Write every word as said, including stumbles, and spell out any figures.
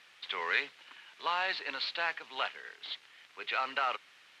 story lies in a stack of letters, which undoubtedly